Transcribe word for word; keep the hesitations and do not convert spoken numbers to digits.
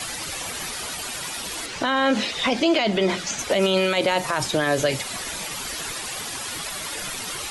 Um, I think I'd been, I mean, my dad passed when I was like